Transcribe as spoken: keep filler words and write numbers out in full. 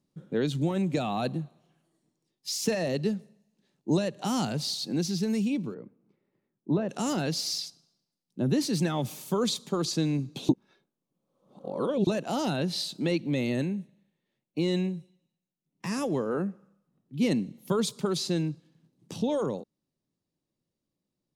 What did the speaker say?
there is one God, said, let us, and this is in the Hebrew, let us, now this is now first person, or let us make man in our, again, first person plural.